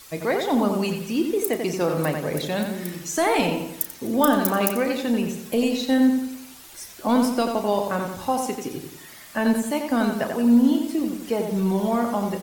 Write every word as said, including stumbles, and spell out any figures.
migration when we did this episode of migration, saying, one, migration is Asian, unstoppable and positive. And second, that we need to get more on the